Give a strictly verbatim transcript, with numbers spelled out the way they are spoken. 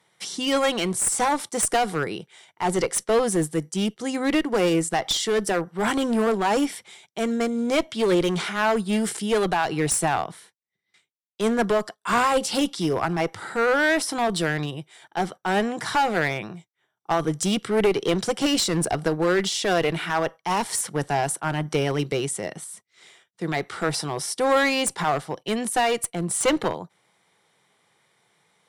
healing and self-discovery as it exposes the deeply rooted ways that shoulds are running your life and manipulating how you feel about yourself. In the book, I take you on my personal journey of uncovering all the deep-rooted implications of the word should and how it F's with us on a daily basis. Through my personal stories, powerful insights, and simple